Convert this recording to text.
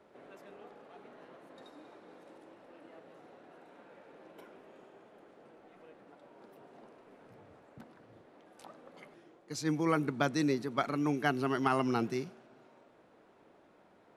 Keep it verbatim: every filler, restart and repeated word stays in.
Jelaskan dulu. Kesimpulan debat ini coba renungkan sampai malam nanti.